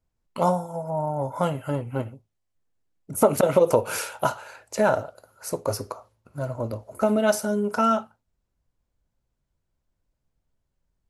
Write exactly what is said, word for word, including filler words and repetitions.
ああ、はいはいはい。ななるほど。あ、じゃあ、そっかそっか。なるほど。岡村さんが、